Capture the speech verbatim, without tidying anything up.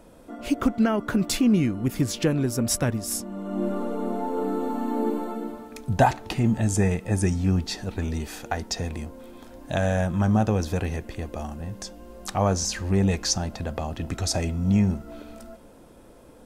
he could now continue with his journalism studies. That came as a, as a huge relief, I tell you. Uh, my mother was very happy about it. I was really excited about it because I knew